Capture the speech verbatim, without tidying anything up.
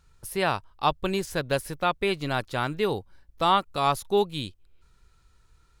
आसेआ अपनी सदस्यता भेजना चांह्‌दे ओ, तां कास्को गी